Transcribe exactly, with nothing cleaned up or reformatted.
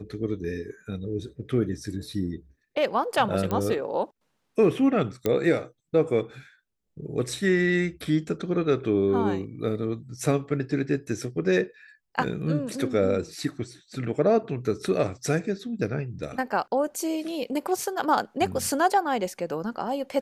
ところであのおトイレするし、え、ワンちゃんもしますあの、よ。あ、そうなんですか。いや、なんか、私聞いたところだと、はい。あの、散歩に連れてって、そこで、えあ、うんうんちとか、うんうん。しっこするのかなと思ったら、そう、あ、最近そうじゃないんだ。なんかお家に猫砂、まあ猫うん。砂じゃないですけど、なんかああいうペッ